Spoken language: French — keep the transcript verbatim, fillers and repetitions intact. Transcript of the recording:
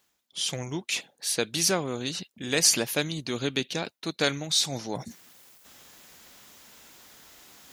Son look, sa bizarrerie laissent la famille de Rebecca totalement sans voix.